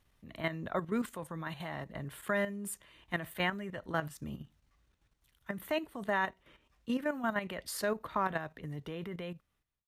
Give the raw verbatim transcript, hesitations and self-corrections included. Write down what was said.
and a roof over my head and friends and a family that loves me. I'm thankful that even when I get so caught up in the day-to-day